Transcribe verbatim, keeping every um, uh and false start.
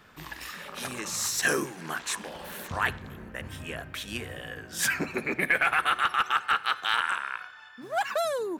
He is so much more frightening than he appears. Woohoo!